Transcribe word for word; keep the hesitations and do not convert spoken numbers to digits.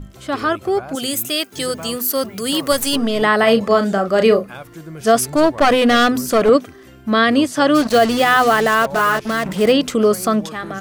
शहरको पुलिसले त्यो दिउँसो दुई बजी मेलालाई बन्द गर्यो, जसको परिणामस्वरूप मानिसहरू जलियावाला बागमा धेरै ठुलो सङ्ख्यामा